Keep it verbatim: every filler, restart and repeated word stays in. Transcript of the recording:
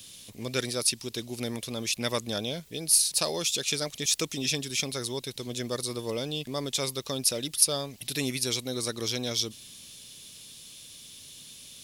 modernizacji płyty głównej mam tu na myśli nawadnianie, więc całość jak się zamknie w sto pięćdziesiąt tysięcy złotych, to będziemy bardzo zadowoleni. Mamy czas do końca lipca i tutaj nie widzę żadnego zagrożenia, że